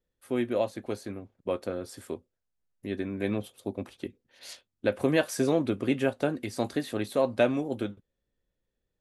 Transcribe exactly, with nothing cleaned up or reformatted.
Faux et b oh, c'est quoi ces noms? Bah, tu as c'est faux. Il y a des les noms sont trop compliqués. La première saison de Bridgerton est centrée sur l'histoire d'amour de